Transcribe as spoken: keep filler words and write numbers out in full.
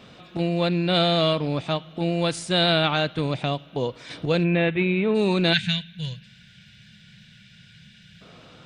والنار حق والساعة حق والنبيون حق